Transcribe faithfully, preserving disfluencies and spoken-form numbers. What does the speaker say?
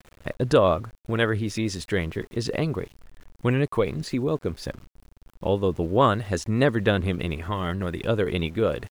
A dog, whenever he sees a stranger, is angry. When an acquaintance, he welcomes him. Although the one has never done him any harm, nor the other any good,